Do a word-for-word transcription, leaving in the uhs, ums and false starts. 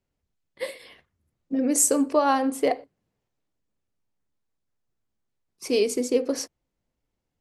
Mi ha messo un po' ansia. Sì, sì, sì, posso.